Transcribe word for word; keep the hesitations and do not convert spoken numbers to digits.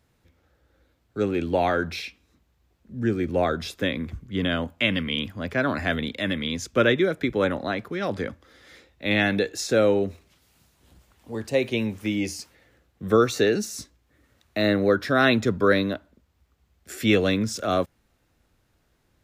really large, really large thing, you know, enemy. Like, I don't have any enemies, but I do have people I don't like. We all do. And so we're taking these verses and we're trying to bring feelings of